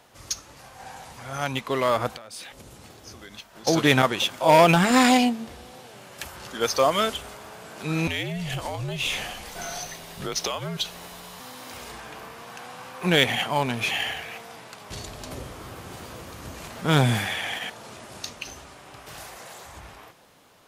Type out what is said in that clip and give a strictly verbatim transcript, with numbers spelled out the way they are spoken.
Ah, Nikola hat das. Zu wenig Booster. Oh, den habe ich. Oh nein! Wie wär's damit? Nee, auch nicht. Wie wär's damit? Nee, auch nicht. Äh.